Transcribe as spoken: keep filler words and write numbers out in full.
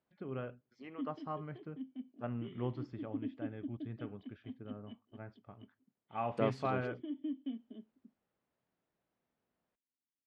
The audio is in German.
oder sie nur das haben möchte, dann lohnt es sich auch nicht, eine gute Hintergrundgeschichte da noch reinzupacken. Aber auf Da jeden hast du recht. Fall